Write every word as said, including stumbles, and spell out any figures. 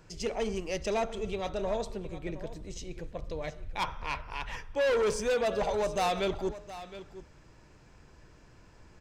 jilcayhin ee jalaabta u yimaadana hoosta ma ka geli kartid ishii ka farta waay boo sidee baad wax u wadaa meel ku